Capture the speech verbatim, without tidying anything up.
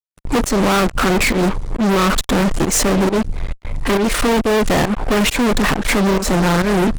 "It's a wild country," remarked Dorothy soberly, "and before we're there, we're sure to have troubles of our own."